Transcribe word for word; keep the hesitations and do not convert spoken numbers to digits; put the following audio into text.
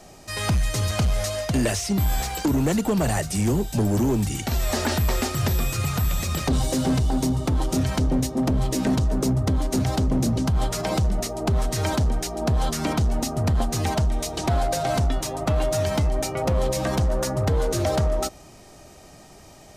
La Sim urunani kwa maradiyo mu Burundi.